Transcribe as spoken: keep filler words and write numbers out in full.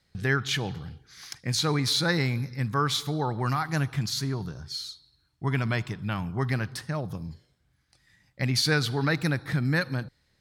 their children. And so he's saying in verse four, we're not going to conceal this. We're going to make it known. We're going to tell them. And he says we're making a commitment